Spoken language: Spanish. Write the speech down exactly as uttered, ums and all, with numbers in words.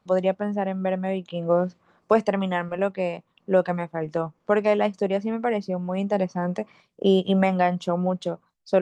podría pensar en verme Vikingos, pues terminarme lo que, lo que me faltó, porque la historia sí me pareció muy interesante y, y me enganchó mucho. Solo